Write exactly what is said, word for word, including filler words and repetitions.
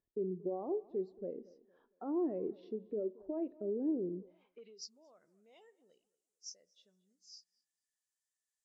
In Walter's place, I should go quite alone. It is more manly, said Jonas.